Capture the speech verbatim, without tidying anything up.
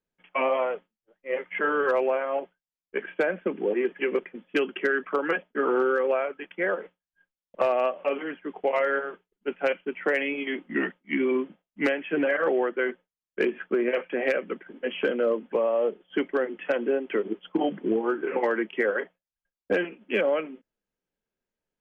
Uh, Hampshire allow extensively. If you have a concealed carry permit, you're allowed to carry. Uh, others require the types of training you, you, you mentioned there, or they basically have to have the permission of uh, superintendent or the school board in order to carry. And, you know, and